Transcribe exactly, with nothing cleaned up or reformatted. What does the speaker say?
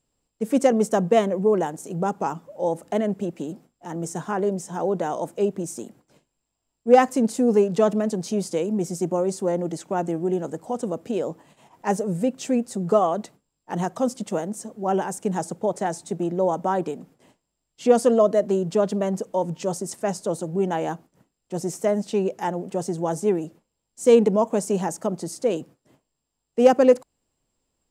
defeated Mister Ben Rowlands Igbapa of N N P P and Mister Halim Saoda of A P C. Reacting to the judgment on Tuesday, Missus Iboriswenu described the ruling of the Court of Appeal as a victory to God and her constituents, while asking her supporters to be law-abiding. She also lauded the judgment of Justice Festus Ogwinaya, Justice Senchi, and Justice Waziri, saying democracy has come to stay. The appellate